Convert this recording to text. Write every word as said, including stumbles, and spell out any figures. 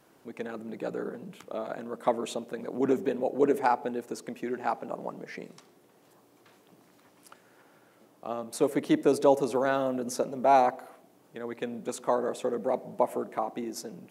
We can add them together and, uh, and recover something that would have been what would have happened if this compute had happened on one machine. Um, so if we keep those deltas around and send them back, you know, we can discard our sort of buffered copies and